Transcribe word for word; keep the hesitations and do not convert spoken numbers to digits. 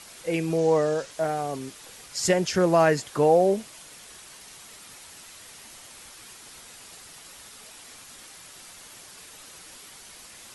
a more um, centralized goal.